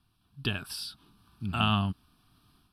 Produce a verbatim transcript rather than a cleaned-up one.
deaths. Mm-hmm. Um,